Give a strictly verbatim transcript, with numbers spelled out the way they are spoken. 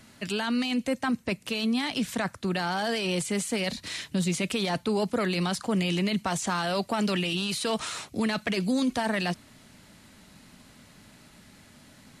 La mente tan pequeña y fracturada de ese ser. Nos dice que ya tuvo problemas con él en el pasado cuando le hizo una pregunta relacionada